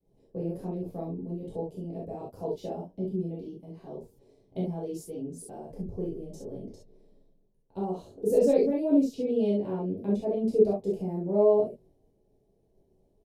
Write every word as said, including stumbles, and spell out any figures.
where you're coming from when you're talking about culture and community and health and how these things are completely interlinked. Oh, so, so for anyone who's tuning in, um, I'm chatting to Doctor Cam Raw.